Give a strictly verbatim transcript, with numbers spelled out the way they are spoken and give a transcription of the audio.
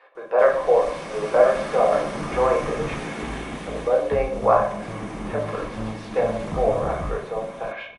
with a better core, with a better scar, jointed, and the mundane wax, tempered, stamped more after its own fashion.